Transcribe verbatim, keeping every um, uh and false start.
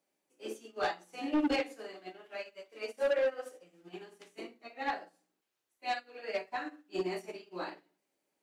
es igual, seno inverso de menos raíz de tres sobre dos es menos sesenta grados. Este ángulo de acá viene a ser igual